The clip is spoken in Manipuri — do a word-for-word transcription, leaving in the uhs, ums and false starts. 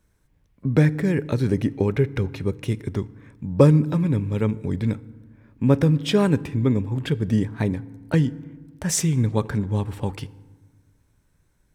ꯕꯦꯀꯔ ꯑꯗꯨꯗꯒꯤ ꯑꯣꯔꯗꯔ ꯇꯧꯈꯤꯕ ꯀꯦꯛ ꯑꯗꯨ ꯕꯟ ꯑꯃꯅ ꯃꯔꯝ ꯑꯣꯏꯗꯨꯅ ꯃꯇꯝꯆꯥꯅ ꯊꯤꯟꯕ ꯉꯝꯍꯧꯗ꯭ꯔꯕꯗꯤ ꯍꯥꯏꯅ ꯑꯩ ꯇꯁꯦꯡꯅ ꯋꯥꯈꯟ ꯋꯥꯕ ꯐꯥꯎꯈꯤ ꯫